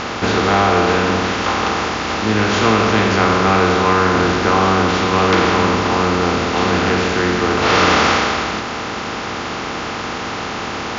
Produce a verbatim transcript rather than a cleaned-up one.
about it, and you know, some of the things I'm not as learned as Don and some others on, on, the, on the history, but uh,